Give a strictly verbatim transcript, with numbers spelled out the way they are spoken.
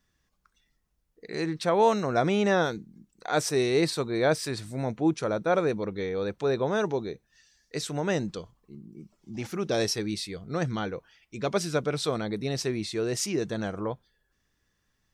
El chabón o la mina hace eso que hace, se fuma un pucho a la tarde porque o después de comer porque es su momento. Disfruta de ese vicio, no es malo. Y capaz esa persona que tiene ese vicio decide tenerlo